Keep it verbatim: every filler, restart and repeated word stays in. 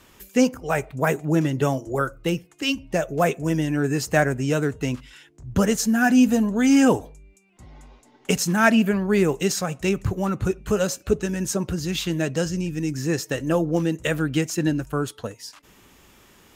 think like white women don't work. They think that white women are this, that, or the other thing, but it's not even real. It's not even real. It's like they put, want to put, put us, put them in some position that doesn't even exist, that no woman ever gets in in the first place.